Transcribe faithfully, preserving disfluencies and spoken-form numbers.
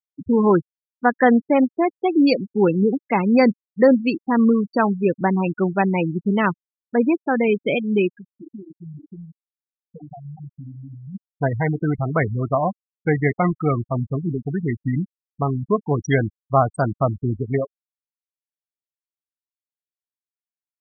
thu hồi và cần xem xét trách nhiệm của những cá nhân, đơn vị tham mưu trong việc ban hành công văn này như thế nào. Bài viết sau đây sẽ đề cập ngày hai mươi tư tháng bảy nêu rõ về việc tăng cường phòng chống dịch bệnh covid mười chín bằng thuốc cổ truyền và sản phẩm từ dược liệu.